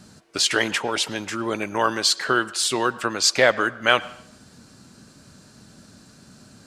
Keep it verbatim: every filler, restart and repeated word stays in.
The strange horseman drew an enormous curved sword from a scabbard mounted